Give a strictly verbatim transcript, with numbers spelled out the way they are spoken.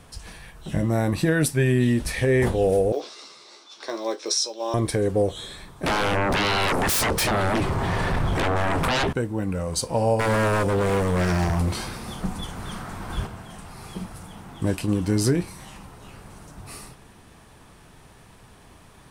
And then here's the table, kind of like the salon table. And great big windows all the way around. Making you dizzy?